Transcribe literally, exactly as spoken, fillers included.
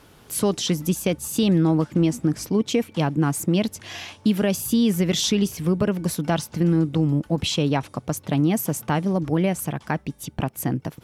пятьсот шестьдесят семь новых местных случаев и одна смерть. И в России завершились выборы в Государственную Думу. Общая явка по стране составила более сорок пять процентов.